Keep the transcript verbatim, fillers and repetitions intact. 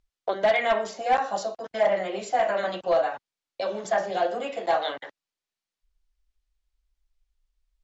Ondare nagusia Jasokundearen eliza erromanikoa da, egun sasi galdurik dagoena.